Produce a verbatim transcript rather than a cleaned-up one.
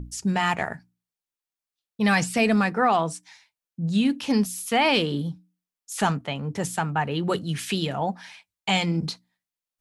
matter. You know, I say to my girls, you can say something to somebody, what you feel, and